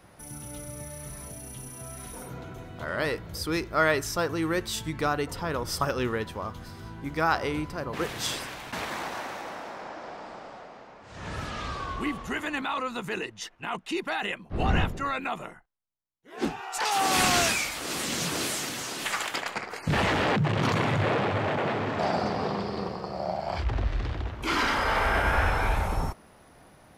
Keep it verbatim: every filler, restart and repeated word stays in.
Alright, sweet. Alright, Slightly Rich, you got a title. Slightly Rich, wow. You got a title. Rich. We've driven him out of the village. Now keep at him, one after another.